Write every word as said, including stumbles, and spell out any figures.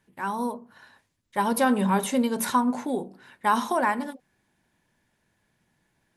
然后然后叫女孩去那个仓库，然后后来那个